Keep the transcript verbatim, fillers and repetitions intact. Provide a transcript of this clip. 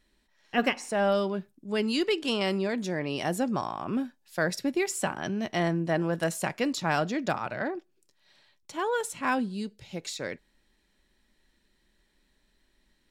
Okay. So when you began your journey as a mom, first with your son and then with a second child, your daughter, tell us how you pictured.